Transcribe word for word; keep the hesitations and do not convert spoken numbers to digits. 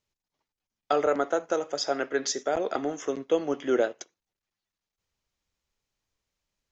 El rematat de la façana principal amb un frontó motllurat.